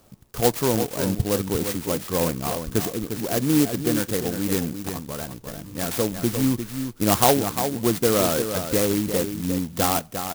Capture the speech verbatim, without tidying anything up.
cultural and political issues like growing up? Because at me at the dinner table, we didn't talk about anything. Yeah. So did you, you know, how how was there a, a day that you got